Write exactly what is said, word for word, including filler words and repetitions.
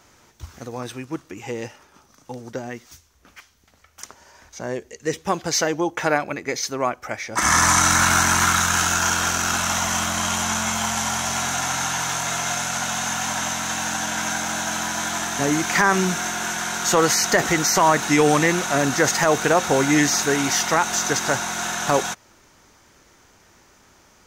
Otherwise we would be here all day. So this pump, I say, will cut out when it gets to the right pressure. Now you can sort of step inside the awning and just help it up, or use the straps just to help.